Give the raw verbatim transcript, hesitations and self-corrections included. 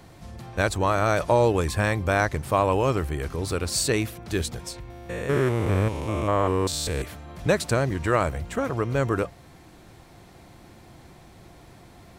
That's why I always hang back and follow other vehicles at a safe distance. Safe. Next time you're driving, try to remember to